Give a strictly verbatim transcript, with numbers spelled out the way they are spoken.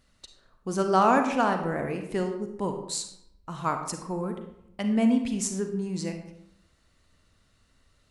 was a large library filled with books, a harpsichord, and many pieces of music.